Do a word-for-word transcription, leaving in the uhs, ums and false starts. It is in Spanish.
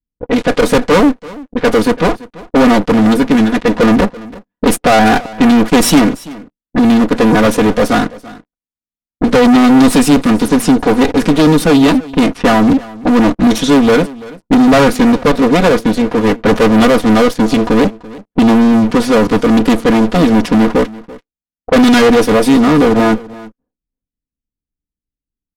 el catorce Pro, el catorce Pro, bueno, por lo menos de que vienen acá en Colombia, está en un G cien, el mismo que tenía la serie pasada. Entonces no, no sé si de pronto es el cinco G, es que yo no sabía que Xiaomi, o bueno, muchos celulares, tienen la versión de cuatro G y la versión cinco G, pero por una razón la versión cinco G tiene un procesador totalmente diferente y es mucho mejor. Cuando no debería ser así, ¿no? La verdad.